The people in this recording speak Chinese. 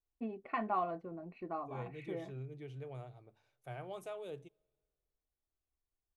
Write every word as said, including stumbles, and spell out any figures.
你看到了就能知道对，吧？那就是是，那就是另外让他们。反正汪三卫的电